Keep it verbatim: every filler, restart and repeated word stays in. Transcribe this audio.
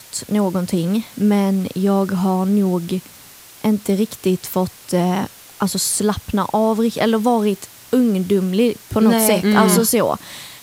gjort någonting, men jag har nog inte riktigt fått eh, alltså slappna av eller varit ungdomlig på något Nej. sätt. Mm. Alltså så.